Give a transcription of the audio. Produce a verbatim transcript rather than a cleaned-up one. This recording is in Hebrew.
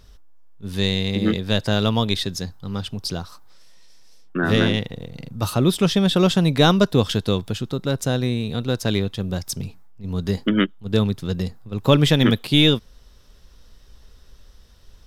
ואתה לא מרגיש את זה, ממש מוצלח. ובחלוץ שלושים ושלוש אני גם בטוח שטוב, פשוט עוד לא יצא לי, עוד לא יצא לי להיות שם בעצמי. אני מודה, מודה ומתוודה. אבל כל מי שאני מכיר,